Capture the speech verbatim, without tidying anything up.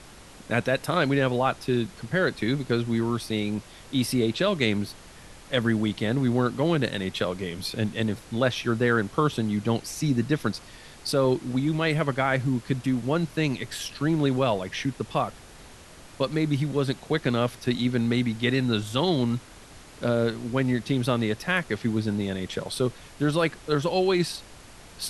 at that time, we didn't have a lot to compare it to because we were seeing E C H L games every weekend. We weren't going to N H L games. And, and if, unless you're there in person, you don't see the difference. So you might have a guy who could do one thing extremely well, like shoot the puck, but maybe he wasn't quick enough to even maybe get in the zone uh, when your team's on the attack if he was in the N H L. So there's like there's always